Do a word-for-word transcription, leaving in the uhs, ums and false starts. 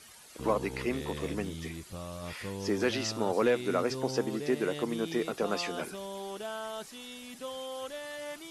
voire des crimes contre l'humanité. Ces agissements relèvent de la responsabilité de la communauté internationale.